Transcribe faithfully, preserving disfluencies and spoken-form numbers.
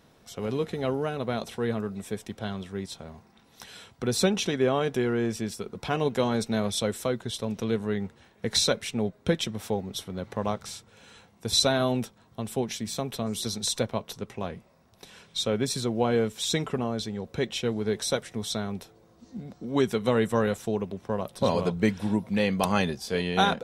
So we're looking around about three hundred fifty pounds retail. But essentially the idea is, is that the panel guys now are so focused on delivering exceptional picture performance from their products, the sound, unfortunately, sometimes doesn't step up to the plate. So this is a way of synchronizing your picture with exceptional sound with a very, very affordable product as well. Well, with a big group name behind it. So you, uh,